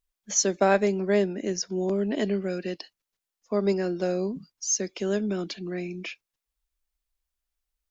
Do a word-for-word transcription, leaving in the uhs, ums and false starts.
The surviving rim is worn and eroded, forming a low, circular mountain range.